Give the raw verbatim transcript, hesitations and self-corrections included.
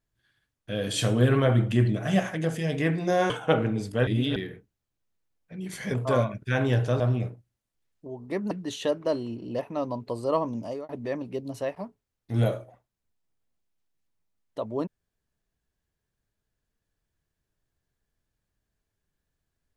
آه، شاورما بالجبنه، اي حاجه فيها جبنه بالنسبه لي يعني في حته اه، تانية تالتة. والجبنة قد الشدة اللي احنا ننتظرها من اي واحد بيعمل جبنة سايحة. لا. طب وانت